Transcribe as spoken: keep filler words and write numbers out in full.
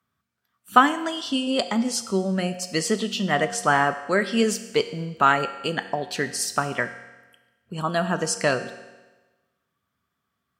Finally, he and his schoolmates visit a genetics lab where he is bitten by an altered spider. We all know how this goes.